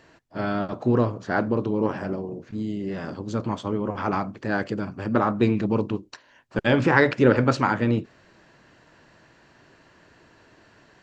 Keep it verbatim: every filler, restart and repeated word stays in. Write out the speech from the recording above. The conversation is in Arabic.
آه كورة ساعات برضو بروح لو في حجوزات مع صحابي، بروح ألعب بتاع كده. بحب ألعب بينج برضو. فاهم، في حاجات كتيرة. بحب أسمع أغاني.